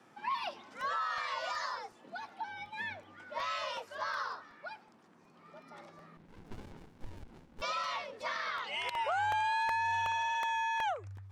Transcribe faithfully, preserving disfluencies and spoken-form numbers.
Hey, Royals! What's going on? Baseball! What? What time is it? Game time! Yeah!